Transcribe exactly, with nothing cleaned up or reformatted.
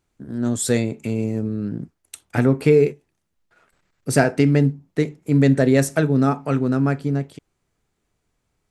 No sé, em, algo que, o sea, ¿te inven- te inventarías alguna, alguna máquina que